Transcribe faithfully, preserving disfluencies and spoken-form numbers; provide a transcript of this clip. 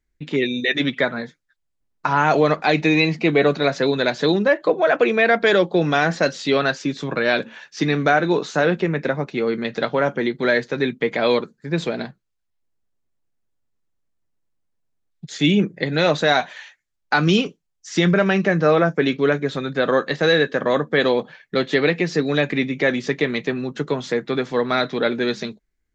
que el de David Carnage. Ah, bueno, ahí te tienes que ver otra, la segunda. La segunda es como la primera, pero con más acción así surreal. Sin embargo, ¿sabes qué me trajo aquí hoy? Me trajo la película esta del Pecador. ¿Sí te suena? Sí, es nueva. O sea, a mí siempre me ha encantado las películas que son de terror. Esta es de terror, pero lo chévere es que según la crítica dice que mete mucho concepto de forma natural de vez en cuando.